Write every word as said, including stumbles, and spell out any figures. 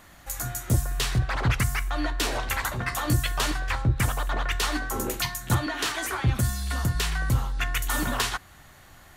I'm the, I'm, I'm, I'm, I'm the hottest fire.